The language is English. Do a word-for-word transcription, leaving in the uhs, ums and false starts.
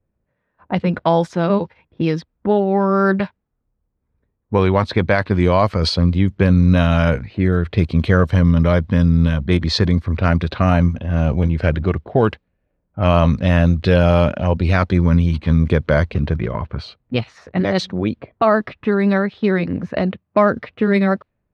I think also he is bored. Well, he wants to get back to the office, and you've been uh, here taking care of him, and I've been uh, babysitting from time to time uh, when you've had to go to court. Um, and uh, I'll be happy when he can get back into the office. Yes. And next week. Bark during our hearings and bark during our